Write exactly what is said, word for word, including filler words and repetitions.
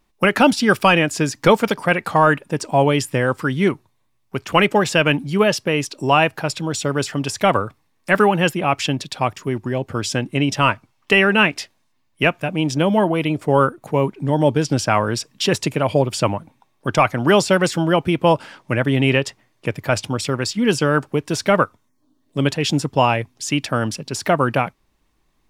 When it comes to your finances, go for the credit card that's always there for you. With twenty-four seven U S-based live customer service from Discover, everyone has the option to talk to a real person anytime, day or night. Yep, that means no more waiting for, quote, normal business hours just to get a hold of someone. We're talking real service from real people whenever you need it. Get the customer service you deserve with Discover. Limitations apply. See terms at discover dot com.